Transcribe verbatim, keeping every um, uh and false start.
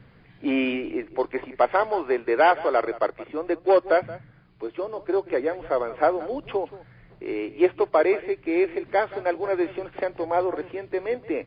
Y porque si pasamos del dedazo a la repartición de cuotas, pues yo no creo que hayamos avanzado mucho. Eh, y esto parece que es el caso en algunas decisiones que se han tomado recientemente.